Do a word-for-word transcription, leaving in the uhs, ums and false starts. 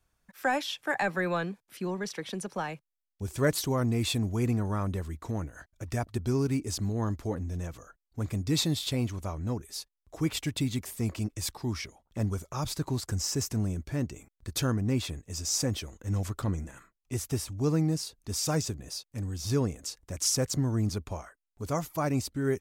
Fresh for everyone. Fuel restrictions apply. With threats to our nation waiting around every corner, adaptability is more important than ever. When conditions change without notice, quick strategic thinking is crucial. And with obstacles consistently impending, determination is essential in overcoming them. It's this willingness, decisiveness, and resilience that sets Marines apart. With our fighting spirit,